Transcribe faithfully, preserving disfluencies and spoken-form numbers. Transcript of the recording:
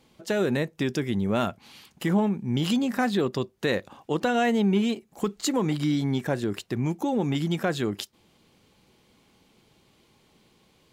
っちゃうよねっていう時には基本右に舵を取ってお互いに右こっちも右に舵を切って向こうも右に舵を切って